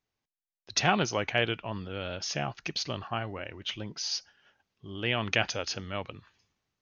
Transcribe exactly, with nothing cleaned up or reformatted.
The town is located on the South Gippsland Highway which links Leongatha to Melbourne.